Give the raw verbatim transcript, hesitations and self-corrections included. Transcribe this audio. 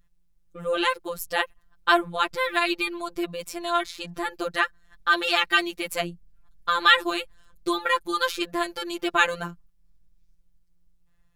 Roller coaster আর water রাইডের মধ্যে বেছে নেওয়ার সিদ্ধান্তটা আমি একা নিতে চাই। আমার হয়ে তোমরা কোনো সিদ্ধান্ত নিতে পারো না।